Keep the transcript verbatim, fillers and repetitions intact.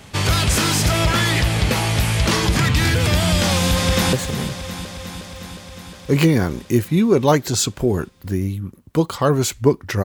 Again, if you would like to support the Book Harvest Book Drive,